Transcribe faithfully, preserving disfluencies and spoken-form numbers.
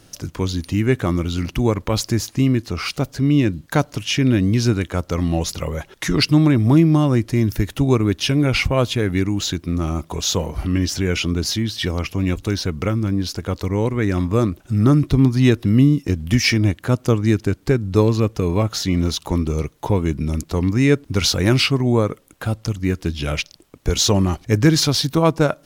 Det pozitive kanë rezultuar pas testimit të shtatë mijë katërqind e njëzet e katër mostrave. Ky është numri më i madh i të infektuarve që nga shfaqja e virusit në Kosovë. Ministria e Shëndetësisë gjithashtu njoftoi se brenda njëzet e katër orëve janë dhënë nëntëmbëdhjetë mijë e dyqind e katërdhjetë e tetë doza të vaksinës kundër kovid nëntëmbëdhjetë, ndërsa janë shëruar katërdhjetë e gjashtë persona. E derisa situata